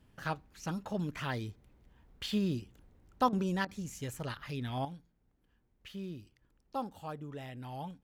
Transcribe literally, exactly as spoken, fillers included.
ครับสังคมไทย พี่ต้องมีหน้าที่เสียสละให้น้อง พี่ต้องคอยดูแลน้อง